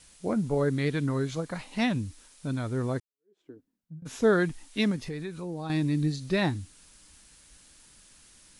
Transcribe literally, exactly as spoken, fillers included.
One boy made a noise like a hen, another like a rooster, and the third imitated a lion in his den.